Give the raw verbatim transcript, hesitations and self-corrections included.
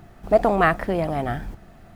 ไม่ตรงมาร์คคือยังไงนะ